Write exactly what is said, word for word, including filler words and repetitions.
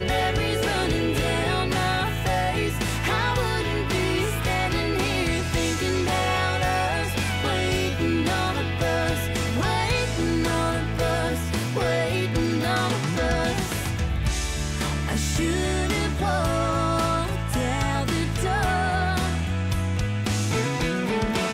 Memories running down my face. I wouldn't be standing here thinking about us, waiting on a bus, waiting on a bus, waiting on a bus. I should have walked out the door.